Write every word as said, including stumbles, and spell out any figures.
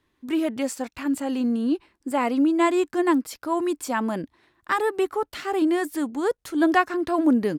बृहदेश्वर थानसालिनि जारिमिनारि गोनांथिखौ मिथियामोन आरो बेखौ थारैनो जोबोद थुलुंगाखांथाव मोनदों।